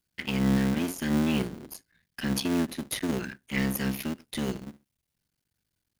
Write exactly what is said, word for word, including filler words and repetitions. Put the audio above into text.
in recent news, continue to tour as a folk duo.